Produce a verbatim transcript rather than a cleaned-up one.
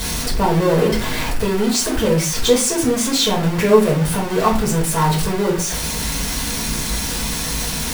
by Lloyd, they reached the place just as Missus Sherman drove in from the opposite side of the woods.